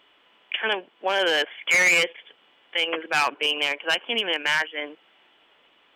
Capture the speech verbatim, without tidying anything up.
kind of one of the scariest things about being there, because I can't even imagine